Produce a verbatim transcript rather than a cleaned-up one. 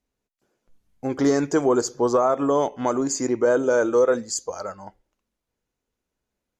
Un cliente vuole sposarlo, ma lui si ribella e allora gli sparano.